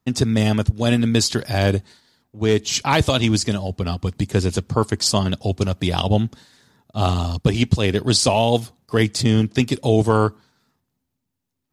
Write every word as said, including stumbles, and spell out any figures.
into Mammoth, went into Mister Ed, which I thought he was going to open up with because it's a perfect song to open up the album. Uh, but he played it. Resolve, great tune. Think It Over.